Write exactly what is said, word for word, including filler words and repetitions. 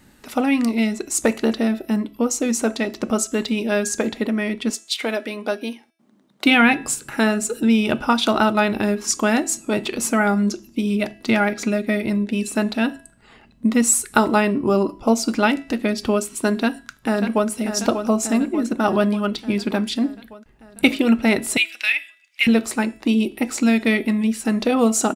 The following is speculative and also subject to the possibility of spectator mode just straight up being buggy. D R X has the partial outline of squares which surround the D R X logo in the center. This outline will pulse with light that goes towards the center, and once they have stopped pulsing is about when you want to use redemption. If you want to play it safer though, it looks like the X logo in the center will start